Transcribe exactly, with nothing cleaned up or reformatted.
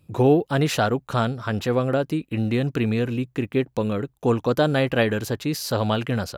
घोव आनी शाहरुख खान हांचे वांगडा ती इंडियन प्रिमियर लीग क्रिकेट पंगड कोलकाता नायट रायडर्साची सहमालकीण आसा.